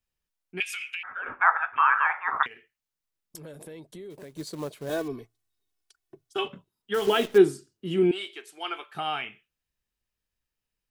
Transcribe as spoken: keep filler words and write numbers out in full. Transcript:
Thank you. Thank you so much for having me. So your life is unique. It's one of a kind.